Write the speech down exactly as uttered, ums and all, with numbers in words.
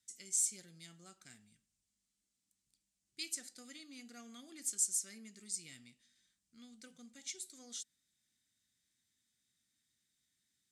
серыми облаками. Петя в то время играл на улице со своими друзьями, но вдруг он почувствовал, что